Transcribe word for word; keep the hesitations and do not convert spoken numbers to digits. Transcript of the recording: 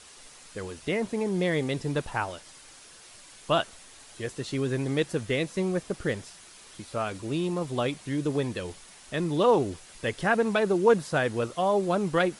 There was dancing and merriment in the palace. But, just as she was in the midst of dancing with the prince, she saw a gleam of light through the window, and lo! The cabin by the woodside was all one bright